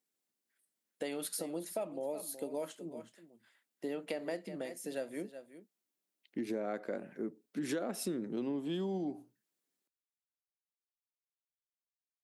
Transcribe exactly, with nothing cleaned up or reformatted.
Tem uns que são muito famosos, que eu gosto muito. Tem um que é Mad Max, você já viu? Já, cara. Eu, já, assim, eu não vi o...